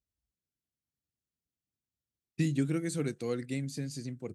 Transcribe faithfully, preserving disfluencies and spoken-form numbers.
Sí, yo creo que sobre todo el game sense es importante.